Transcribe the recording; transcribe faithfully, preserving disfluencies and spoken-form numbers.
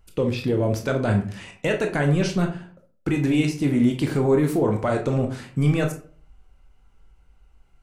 в том числе в Амстердаме, это, конечно, предвестие великих его реформ. Поэтому немецкий